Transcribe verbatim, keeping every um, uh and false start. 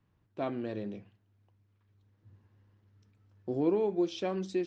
Tam Meren'i. غروب الشمس